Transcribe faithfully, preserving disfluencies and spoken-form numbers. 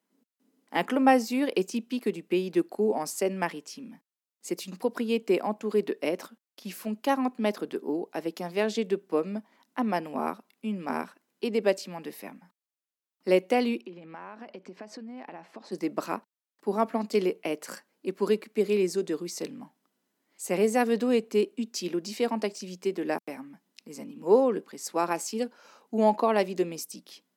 Un clos masure est typique du pays de Caux en Seine-Maritime. C'est une propriété entourée de hêtres qui font quarante mètres de haut avec un verger de pommes, un manoir, une mare et des bâtiments de ferme. Les talus et les mares étaient façonnés à la force des bras pour implanter les hêtres et pour récupérer les eaux de ruissellement. Ces réserves d'eau étaient utiles aux différentes activités de la ferme, les animaux, le pressoir à cidre ou encore la vie domestique.